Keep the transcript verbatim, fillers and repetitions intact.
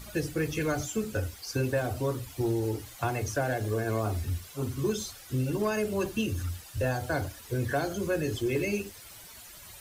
șaptesprezece la sută sunt de acord cu anexarea Groenlandului. În plus, nu are motiv de atac. În cazul Venezuelei,